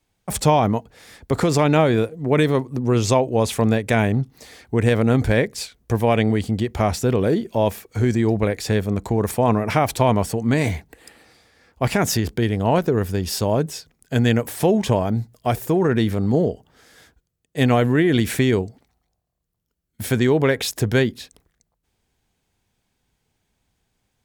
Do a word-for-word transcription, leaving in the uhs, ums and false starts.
tough time because I know that whatever the result was from that game would have an impact, providing we can get past Italy, of who the All Blacks have in the quarterfinal. At half time, I thought, man, I can't see us beating either of these sides. And then at full time, I thought it even more. And I really feel for the All Blacks to beat